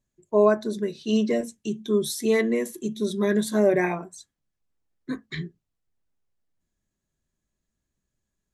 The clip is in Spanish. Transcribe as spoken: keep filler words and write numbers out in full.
Soba tus mejillas y tus sienes y tus manos adorabas.